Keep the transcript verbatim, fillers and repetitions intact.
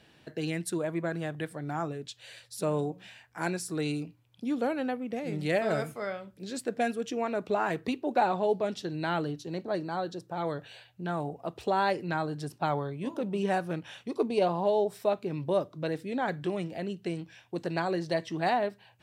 that they into. Everybody have different knowledge. So honestly, you learning every day. Yeah. For, for, it just depends what you want to apply. People got a whole bunch of knowledge and they be like, knowledge is power. No, applied knowledge is power. You could be having, you could be a whole fucking book, but if you're not doing anything with the knowledge that you have,